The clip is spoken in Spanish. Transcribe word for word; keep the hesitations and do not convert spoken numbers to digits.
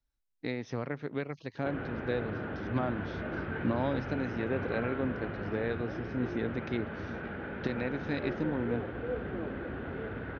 eh, se va a ref- ver reflejada en tus dedos, en tus manos, ¿no? Esta necesidad de traer algo entre tus dedos, esta necesidad de que tener ese, ese movimiento.